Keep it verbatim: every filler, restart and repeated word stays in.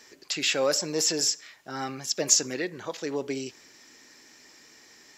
to show us, and this is um, it's been submitted, and hopefully will be